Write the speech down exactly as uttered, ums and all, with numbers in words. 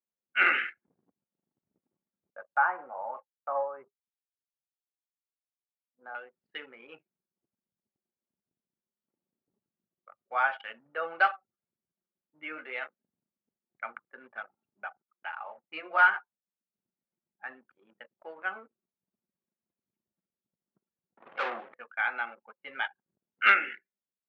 Được tái ngộ tôi nơi xứ Mỹ. Và qua sự đôn đốc, điêu luyện trong tinh thần độc đạo tiến hóa, anh chị đã cố gắng tu theo khả năng của chính mình.